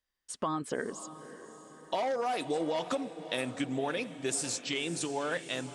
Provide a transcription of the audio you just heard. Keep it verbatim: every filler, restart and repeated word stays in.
Sponsors. All right, well, welcome and good morning. This is James Orr, and